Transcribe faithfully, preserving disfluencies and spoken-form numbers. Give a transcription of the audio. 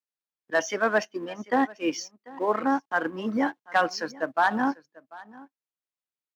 La seva vestimenta és gorra, armilla, calces de pana,